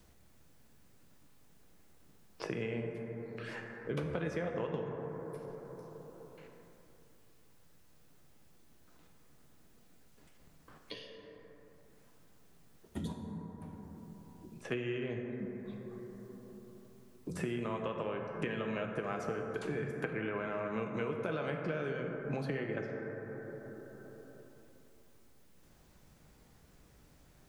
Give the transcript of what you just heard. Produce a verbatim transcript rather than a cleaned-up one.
Sí, es muy parecido a todo. Sí, sí, no, Toto tiene los mejores temazos, es, es terrible, bueno, me, me gusta la mezcla de música que hace.